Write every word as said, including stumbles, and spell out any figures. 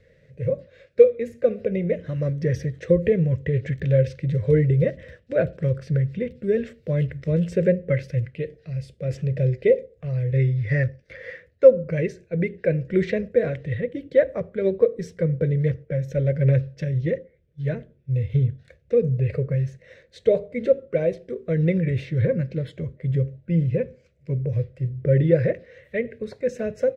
देखो, तो इस कंपनी में हम अब जैसे छोटे मोटे रिटेलर्स की जो होल्डिंग है वो approximately twelve point one seven percent के आसपास निकल के आ रही है। तो गाइस अभी कंक्लूशन पे आते हैं कि क्या आप लोगों को इस कंपनी में पैसा लगाना चाहिए या नहीं। तो देखो गाइस, स्टॉक की जो प्राइस टू अर्निंग रेशियो है, मतलब स्टॉक की जो पी है वो बहुत ही बढ़िया है, एंड उसके साथ साथ